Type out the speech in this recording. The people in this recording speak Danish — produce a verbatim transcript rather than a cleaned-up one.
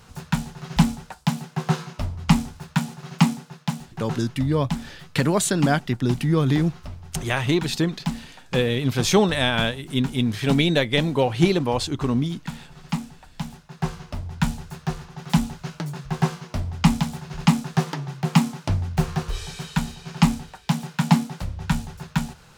Der er blevet dyrere. Kan du også selv mærke, at det er blevet dyrere at leve? Ja, helt bestemt. Uh, inflation er en, en fænomen, der gennemgår hele vores økonomi.